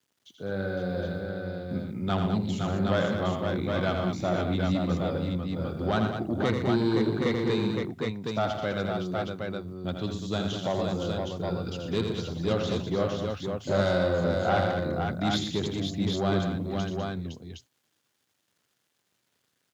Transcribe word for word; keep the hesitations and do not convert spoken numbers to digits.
Uh, não muitos, não, não, vai, vai, vai já começar a vir do ano. O que é que, o que, é que tem, o que é que está à espera de, está à espera de, de todos os anos fala, fala, fala das colheitas, das melhores, das piores, diz que este último ano, este ano, este